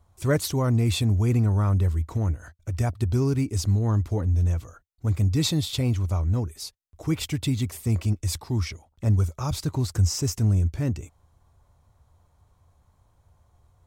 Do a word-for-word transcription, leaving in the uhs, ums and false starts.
Threats to our nation waiting around every corner. Adaptability is more important than ever. When conditions change without notice, quick strategic thinking is crucial. And with obstacles consistently impending,